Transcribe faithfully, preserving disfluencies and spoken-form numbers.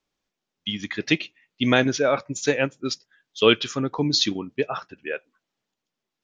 Diese Kritik, die meines Erachtens sehr ernst ist, sollte von der Kommission beachtet werden.